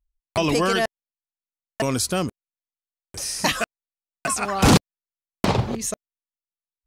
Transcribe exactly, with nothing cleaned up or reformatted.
All the words on the stomach. That's wrong. You